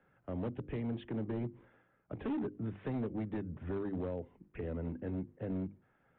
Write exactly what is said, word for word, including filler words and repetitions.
um, what the payment's going to be. I'll tell you the, the thing that we did very well, Pam, and, and, and